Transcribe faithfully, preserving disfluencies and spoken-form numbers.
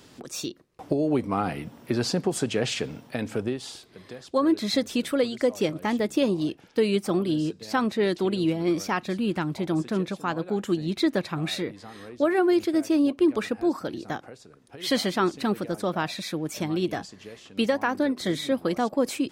武器。我们只是提出了一个简单的建议，对于总理上至独立员下至绿党这种政治化的孤注一掷的尝试，我认为这个建议并不是不合理的。事实上，政府的做法是史无前例的。彼得·达顿只是回到过去，